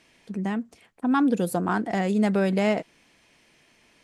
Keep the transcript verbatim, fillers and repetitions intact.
şekilde. Tamamdır o zaman. Ee, yine böyle